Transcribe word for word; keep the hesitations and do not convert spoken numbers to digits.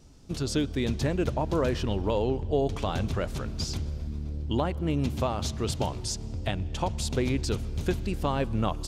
to suit the intended operational role or client preference. Lightning fast response and top speeds of fifty-five knots